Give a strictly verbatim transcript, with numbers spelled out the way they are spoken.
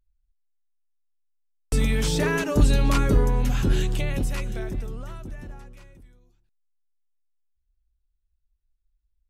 See your shadows in my room. Can't take back the love that I